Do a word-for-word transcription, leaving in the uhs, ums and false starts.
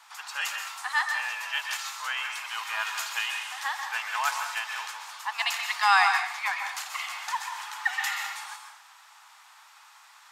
the teeth uh-huh. and gently squeeze the milk out of the teeth, uh-huh. being nice and gentle. I'm going to give it a go. Here you go.